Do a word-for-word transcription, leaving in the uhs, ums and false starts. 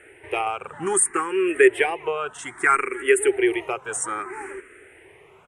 Dar nu stăm degeaba, ci chiar este o prioritate să